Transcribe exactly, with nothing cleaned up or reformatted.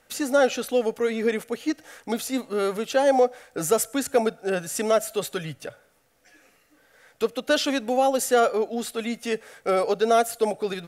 Всі знають, що слово про Ігорів похід ми всі вивчаємо за списками сімнадцятого століття. Тобто те, що відбувалося у столітті одинадцятому, коли